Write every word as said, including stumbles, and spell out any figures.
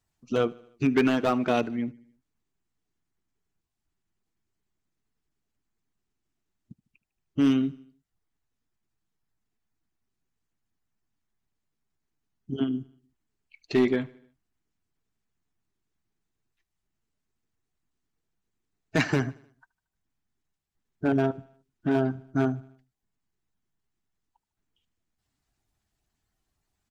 मतलब बिना काम का आदमी हूँ। हम्म। हम्म। ठीक है। हाँ। हाँ। हाँ।